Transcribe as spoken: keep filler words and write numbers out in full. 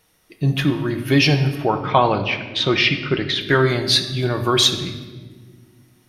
into revision for college so she could experience university.